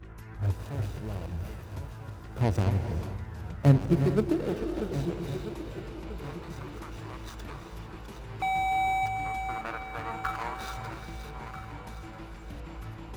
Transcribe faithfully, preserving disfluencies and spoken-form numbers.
My first love calls out of me. And if you look at it,